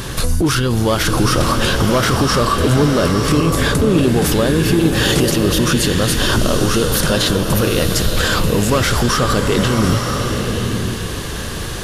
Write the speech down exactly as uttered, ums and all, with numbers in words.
Уже в ваших ушах, в ваших ушах в онлайн-эфире, ну или в офлайн-эфире, если вы слушаете нас а, уже в скачанном варианте. В ваших ушах опять же мы.